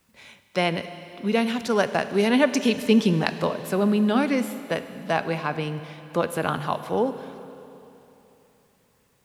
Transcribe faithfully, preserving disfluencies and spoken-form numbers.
then we don't have to let that, we don't have to keep thinking that thought. So when we notice that, that we're having thoughts that aren't helpful,